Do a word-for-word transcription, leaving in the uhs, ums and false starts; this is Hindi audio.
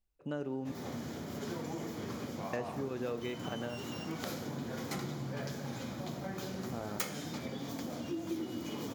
अपना रूम, फ्रेश भी हो जाओगे, खाना। हाँ।